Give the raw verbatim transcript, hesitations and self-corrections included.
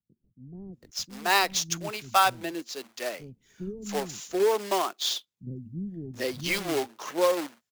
It's max twenty-five minutes a day for four months that you will grow